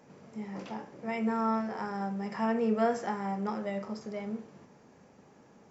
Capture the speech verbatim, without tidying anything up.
ya but right now uh my current neighbours are not very close to them